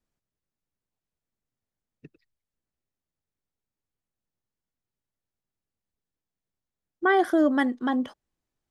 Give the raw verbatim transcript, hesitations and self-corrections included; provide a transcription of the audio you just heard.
ไม่คือมันมัน